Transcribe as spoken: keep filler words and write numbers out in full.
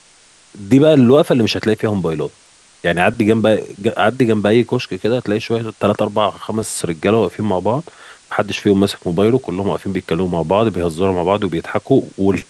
دي بقى الوقفه اللي مش هتلاقي فيها موبايلات. يعني عدي جنب ج- عدي جنب اي كشك كده، هتلاقي شويه تلات اربع خمس رجاله واقفين مع بعض، محدش فيهم ماسك موبايله، كلهم واقفين بيتكلموا مع بعض، بيهزروا مع بعض وبيضحكوا،